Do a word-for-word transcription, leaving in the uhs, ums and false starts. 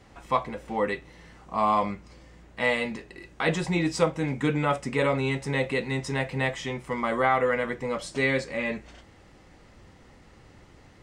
fucking afford it. Um, and I just needed something good enough to get on the internet, get an internet connection from my router and everything upstairs, and